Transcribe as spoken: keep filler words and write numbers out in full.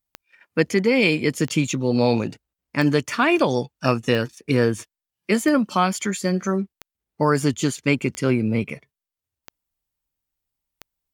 But today, it's a teachable moment. And the title of this is, is it imposter syndrome, or is it just make it till you make it?